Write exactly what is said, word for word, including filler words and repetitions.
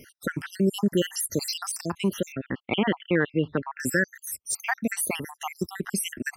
from premium gifts to shopping favor, and here's the boxes. Start by saving thirty-five percent